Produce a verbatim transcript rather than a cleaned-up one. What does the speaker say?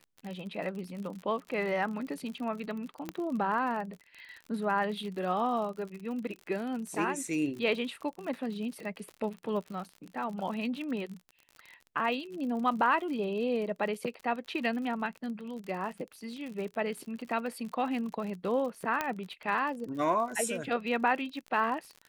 A gente era vizinho de um povo que era muito assim, tinha uma vida muito conturbada, usuários de droga, viviam brigando, Sim, sabe? sim. E a gente ficou com medo. Falou, gente, será que esse povo pulou pro nosso quintal? Morrendo de medo. Aí, menina, uma barulheira, parecia que tava tirando minha máquina do lugar, você precisa de ver, parecia que tava assim, correndo no corredor, sabe, de casa. A Nossa, gente ouvia barulho de passo.